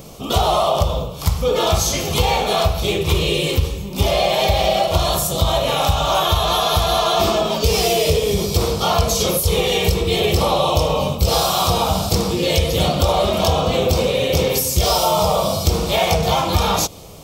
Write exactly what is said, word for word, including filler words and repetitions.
Но в наших венах кипит небо славян, и от чертей берегов до ледяной головы все это наш.